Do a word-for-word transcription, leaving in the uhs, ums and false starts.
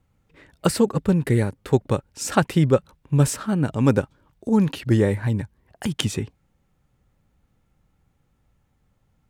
ꯑꯁꯣꯛ-ꯑꯄꯟ ꯀꯌꯥ ꯊꯣꯛꯄ ꯁꯥꯊꯤꯕ ꯃꯁꯥꯟꯅ ꯑꯃꯗ ꯑꯣꯟꯈꯤꯕ ꯌꯥꯏ ꯍꯥꯏꯅ ꯑꯩ ꯀꯤꯖꯩ꯫